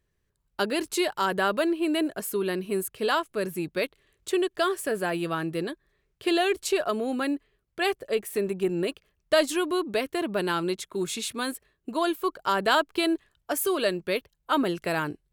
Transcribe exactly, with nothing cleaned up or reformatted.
اگرچہ آدابن ہٕنٛدٮ۪ن اصوٗلن ہٕنٛز خلاف ورزی پٮ۪ٹھ چھُنہٕ کانٛہہ سزا یِوان دِنہٕ، کھلٲڑۍ چھِ عموٗمن پرٛٮ۪تھ أکۍ سٕنٛدِ گنٛدنٕکۍ تجربہٕ بہتر بناونٕچ کوٗشش منٛز گولفک آداب کٮ۪ن اصوٗلن پٮ۪ٹھ عمل کران۔